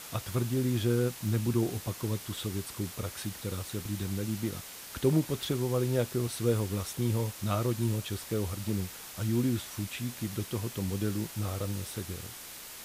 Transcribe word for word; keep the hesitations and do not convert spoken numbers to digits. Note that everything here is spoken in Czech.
a tvrdili, že nebudou opakovat tu sovětskou praxi, která se lidem nelíbila. K tomu potřebovali nějakého svého vlastního národního českého hrdinu a Julius Fučík do tohoto modelu náramně seděl.